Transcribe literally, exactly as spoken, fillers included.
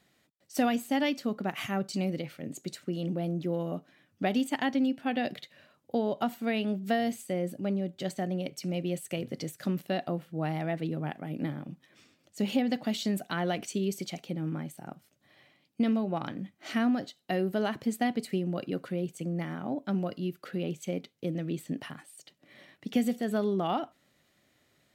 So I said I'd talk about how to know the difference between when you're ready to add a new product or offering versus when you're just adding it to maybe escape the discomfort of wherever you're at right now. So here are the questions I like to use to check in on myself. Number one, how much overlap is there between what you're creating now and what you've created in the recent past? Because if there's a lot,